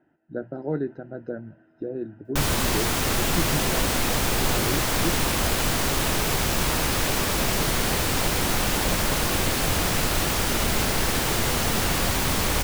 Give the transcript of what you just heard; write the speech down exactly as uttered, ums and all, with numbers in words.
La parole est à Madame Yaël Braun-Pivet,